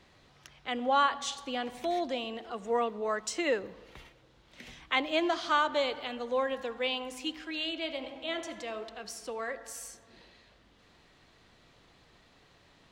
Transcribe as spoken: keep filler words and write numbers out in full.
and watched the unfolding of World War Two. And in The Hobbit and The Lord of the Rings, he created an antidote of sorts